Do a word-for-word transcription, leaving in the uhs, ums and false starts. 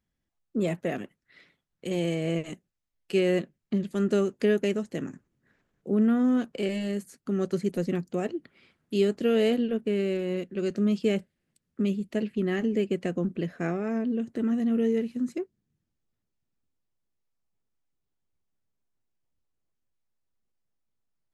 Ya, espérame. Eh, que en el fondo creo que hay dos temas. Uno es como tu situación actual y otro es lo que, lo que tú me dijiste, me dijiste al final de que te acomplejaban los temas de neurodivergencia.